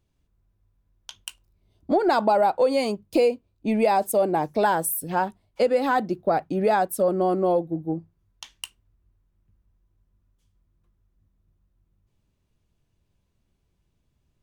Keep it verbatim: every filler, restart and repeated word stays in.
Muna gbara onye nke iri atọ na klaasị ha ebe ha dịkwa iri atọ n'ọnụọgụgụ.